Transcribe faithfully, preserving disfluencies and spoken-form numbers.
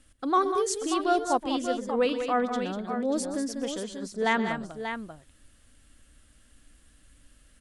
Among these feeble copies of the great original, the most conspicuous was Lambert.